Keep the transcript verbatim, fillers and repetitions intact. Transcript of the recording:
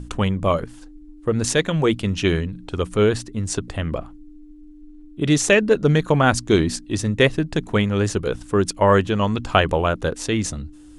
between both, from the second week in June to the first in September. It is said that the Michaelmas goose is indebted to Queen Elizabeth for its origin on the table at that season,